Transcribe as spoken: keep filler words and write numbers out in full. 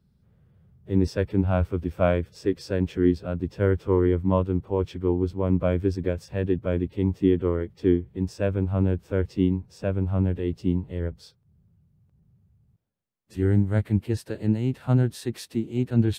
In the second half of the fifth to sixth centuries, the territory of modern Portugal was won by Visigoths headed by the King Theodoric the Second in seven hundred thirteen to seven hundred eighteen Arabs. During Reconquista in eight hundred sixty-eight under